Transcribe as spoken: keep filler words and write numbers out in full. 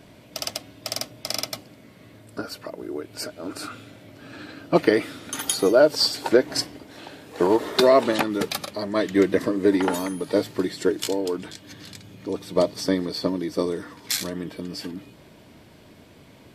That's probably the way it sounds. Okay, so that's fixed. The raw band, I might do a different video on, but that's pretty straightforward. It looks about the same as some of these other Remingtons. And